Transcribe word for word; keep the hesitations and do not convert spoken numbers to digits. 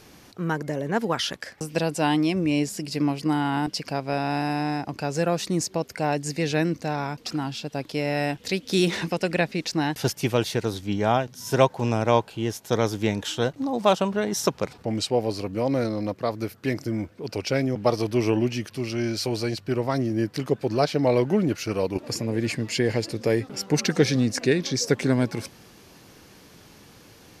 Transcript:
Magdalena Właszek. Zdradzanie miejsc, gdzie można ciekawe okazy roślin spotkać, zwierzęta, czy nasze takie triki fotograficzne. Festiwal się rozwija, z roku na rok jest coraz większy. No uważam, że jest super. Pomysłowo zrobione, no naprawdę w pięknym otoczeniu. Bardzo dużo ludzi, którzy są zainspirowani nie tylko Podlasiem, ale ogólnie przyrodą. Postanowiliśmy przyjechać tutaj z Puszczy Kosienickiej, czyli sto kilometrów